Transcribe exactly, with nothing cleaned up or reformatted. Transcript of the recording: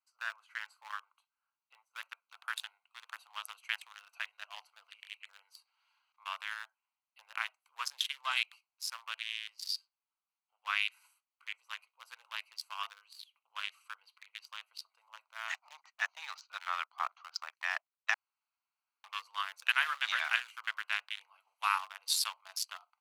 that was transformed, in, like the, the person, who the person was that was transformed into the Titan that ultimately ate Eren's mother, and I wasn't she like somebody's wife, previous, like wasn't it like his father's wife from his previous life or something like that? I think I think it was another plot twist like that. that those lines, and I remember yeah. I just remember that being like, wow, that is so messed up.